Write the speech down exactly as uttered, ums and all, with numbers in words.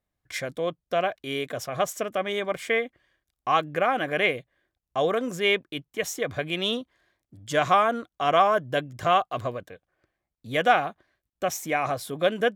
शतोत्तरएकसहस्रतमे वर्षे आग्रानगरे औरङ्गजेब् इत्यस्य भगिनी जहान् अरा दग्धा अभवत्, यदा तस्याः सुगन्धद्रव्यस्य